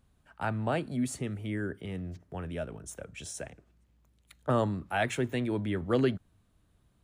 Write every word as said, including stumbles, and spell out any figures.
I might use him here in one of the other ones, though, just saying. Um, I actually think it would be a really